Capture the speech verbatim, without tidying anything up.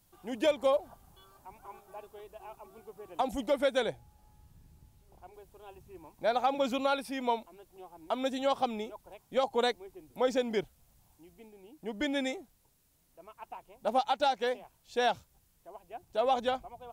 ñu jël ko am am daal di koy am fuñ ko féetale am fuñ ko féetale xam nga journaliste yi moom nee na xam nga journaliste yi moom am na ci ñoo xam ni yokku rek mooy seen mbir ñu bind ni ñu bind ni dama attaqué dafa attaqué Cheikh ca wax ja ca wax ja